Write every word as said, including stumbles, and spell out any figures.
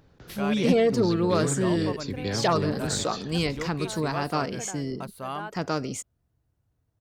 贴图如果是笑得很爽，你也看不出来他到底是他到底是